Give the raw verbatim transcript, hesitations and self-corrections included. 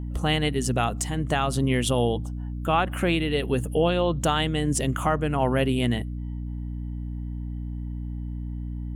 planet is about ten thousand years old. God created it with oil, diamonds, and carbon already in it.